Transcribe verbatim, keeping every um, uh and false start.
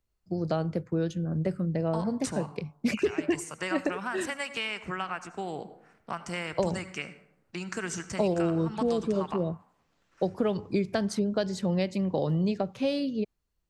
나한테 보여주면 안 돼? 그럼 내가 어, 선택할게. 좋아. 그래, 알겠어. 내가 그럼 한 세네 개 골라가지고 너한테 어, 보낼게. 링크를 줄 어, 테니까 어, 한번 좋아, 너도 좋아, 봐봐. 좋아. 어, 그럼 일단 지금까지 정해진 거 언니가 케이크